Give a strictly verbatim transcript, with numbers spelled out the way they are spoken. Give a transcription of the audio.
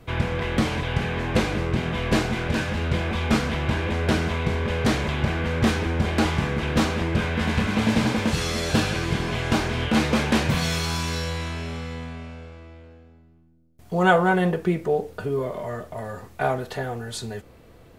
When I run into people who are, are out of towners and they